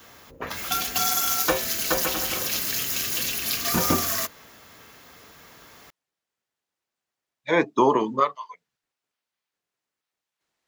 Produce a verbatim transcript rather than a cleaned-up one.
Evet, doğru. Onlar da